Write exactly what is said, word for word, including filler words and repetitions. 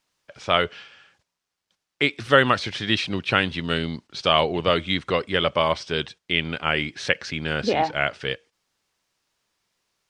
So it's very much a traditional changing room style, although you've got Yellow Bastard in a sexy nurse's yeah. outfit.